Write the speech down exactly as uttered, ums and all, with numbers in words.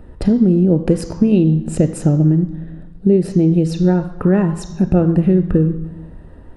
"Tell me of this queen," said Solomon, loosening his rough grasp upon the hoopoe.